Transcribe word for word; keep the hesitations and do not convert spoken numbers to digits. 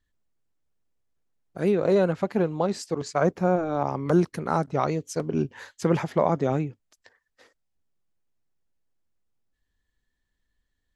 ايوه ايوه، انا فاكر المايسترو ساعتها عمال كان قاعد يعيط، ساب ال... ساب الحفله وقعد يعيط.